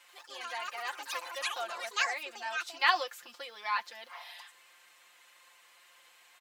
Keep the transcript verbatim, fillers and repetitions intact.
and uh, get up and take a good photo with her, even though she now looks completely ratchet.